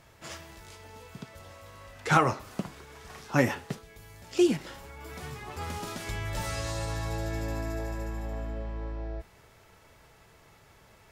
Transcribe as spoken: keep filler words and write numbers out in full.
Carol. Hiya. Liam.